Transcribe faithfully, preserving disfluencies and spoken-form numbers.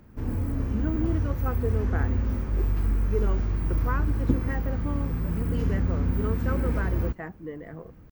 You don't need to go talk to nobody. You know, the problems that you're having at home, you leave at home. You don't tell nobody what's happening at home.